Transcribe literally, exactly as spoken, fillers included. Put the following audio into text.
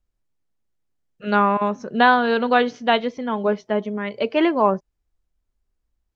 Nossa, não, eu não gosto de cidade assim, não. Eu gosto de cidade mais. É que ele gosta.